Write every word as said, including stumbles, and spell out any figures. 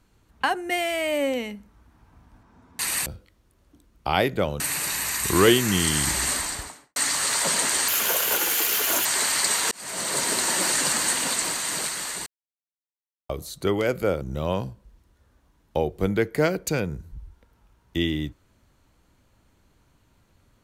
雨 I don't rainy How's the weather? No? Open the curtain. Eat